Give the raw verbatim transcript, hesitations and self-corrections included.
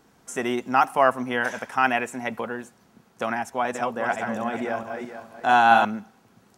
City, not far from here at the Con Edison headquarters. Don't ask why it's held there. I have no idea. Um,